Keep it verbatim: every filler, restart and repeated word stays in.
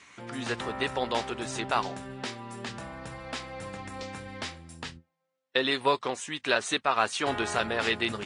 Plus être dépendante de ses parents. Elle évoque ensuite la séparation de sa mère et d'Henry.